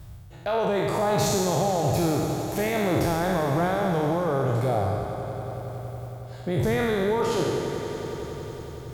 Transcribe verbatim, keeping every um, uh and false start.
Elevate Christ in the home through family time around the Word of God. I mean, family worship